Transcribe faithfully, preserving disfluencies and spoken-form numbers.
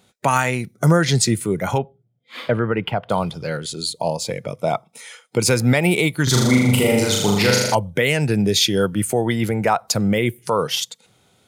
buy emergency food. I hope everybody kept on to theirs is all I'll say about that. But it says many acres of wheat in Kansas were just abandoned this year before we even got to May first.